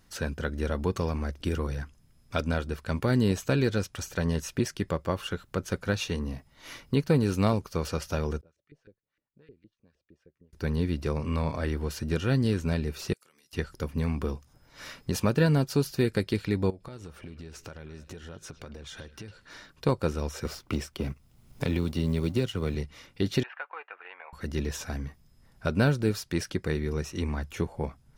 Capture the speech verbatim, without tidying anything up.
центра, где работала мать героя. Однажды в компании стали распространять списки попавших под сокращение. Никто не знал, кто составил этот список, да и лично список никто не видел, но о его содержании знали все, кроме тех, кто в нем был. Несмотря на отсутствие каких-либо указов, люди старались держаться подальше от тех, кто оказался в списке. Люди не выдерживали и через какое-то время уходили сами. Однажды в списке появилась и мать Чухо.